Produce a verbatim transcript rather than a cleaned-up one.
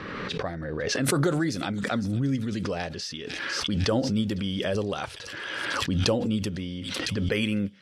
his primary race, and for good reason. I'm I'm really, really glad to see it. We don't need to be, as a left, we don't need to be debating